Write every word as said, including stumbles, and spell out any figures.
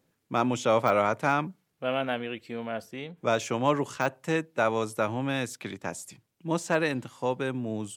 من مشتاق فراحتم و من امیر کیومرثی و شما رو خط دوازدهم اسکریت هستیم. ما سر انتخاب موضوع